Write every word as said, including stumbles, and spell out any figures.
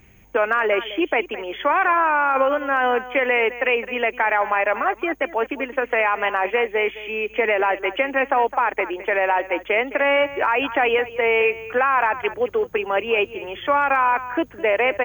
și pe Timișoara. În cele trei zile care au mai rămas este posibil să se amenajeze și celelalte centre sau o parte din celelalte centre. Aici este clar atributul primăriei Timișoara cât de repede